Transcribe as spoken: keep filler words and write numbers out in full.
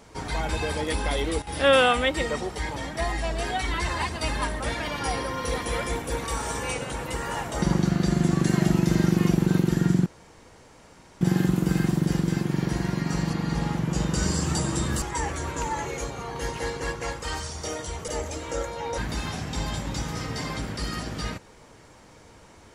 บ้านเดินไปไกลๆด้วยเออไม่ถึงจะพูดเดินไปเรื่อยๆนะแต่แรกจะไปขับรถไปเลยโรงเรียน